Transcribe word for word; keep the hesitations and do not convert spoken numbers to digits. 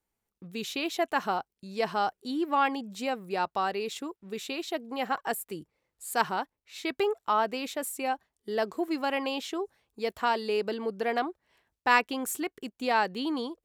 विशेषतः यः ई वाणिज्य व्यापारेषु विशेषज्ञः अस्ति, सः शिपिङ्ग् आदेशस्य लघुविवरणेषु, यथा लेबल् मुद्रणं, पैकिंग् स्लिप् इत्यादीनि